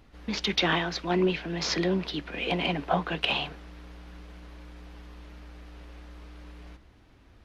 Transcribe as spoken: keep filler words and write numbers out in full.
Mister Giles won me from a saloon keeper in, in a poker game.